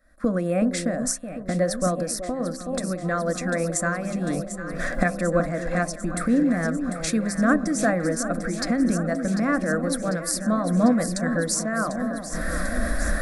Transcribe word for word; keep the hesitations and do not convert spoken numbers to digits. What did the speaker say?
fully anxious, and as well disposed to acknowledge her anxiety. After what had passed between them, she was not desirous of pretending that the matter was one of small moment to herself.